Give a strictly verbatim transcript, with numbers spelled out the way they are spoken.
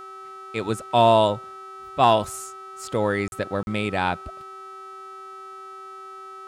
it was all false stories that were made up.